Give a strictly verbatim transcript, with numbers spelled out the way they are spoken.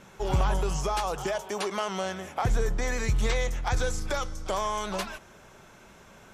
I dissolved, dapped it with my money. I just did it again, I just stepped on them.